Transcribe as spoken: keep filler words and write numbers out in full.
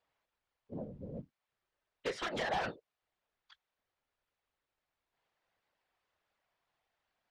¿Qué soñarán?